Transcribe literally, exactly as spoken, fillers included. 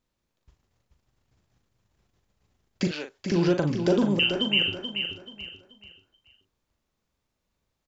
Ты же, ты уже там додумал, додумал, додумал, додумал.